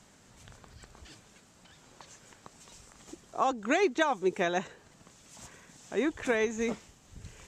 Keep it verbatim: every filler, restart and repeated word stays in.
Oh, great job, Michele. Are you crazy?